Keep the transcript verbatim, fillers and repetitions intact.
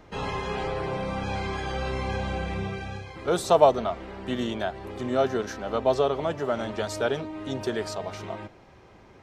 Öz savadına, biliyinə, dünya görüşünə və bacarığına güvənən gənclərin intellekt savaşına.